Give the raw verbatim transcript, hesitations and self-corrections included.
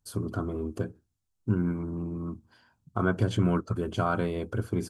assolutamente. Mm, a me piace molto viaggiare, preferisco